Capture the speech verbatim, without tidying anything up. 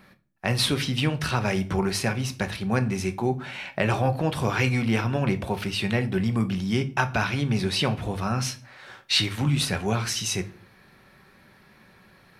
Anne-Sophie Vion travaille pour le service patrimoine des Échos. Elle rencontre régulièrement les professionnels de l'immobilier à Paris mais aussi en province. J'ai voulu savoir si c'est